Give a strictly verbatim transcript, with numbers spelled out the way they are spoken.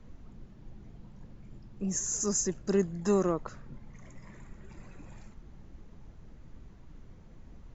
Иисус и придурок.